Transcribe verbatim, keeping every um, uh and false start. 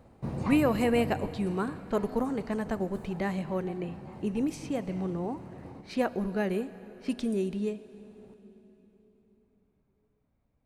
Wĩyohe wega ũkiuma tondũ kũronekana ta gũgũtinda heho nene. Ithimi cia thĩ mũno cia ũrugarĩ cikinyĩirie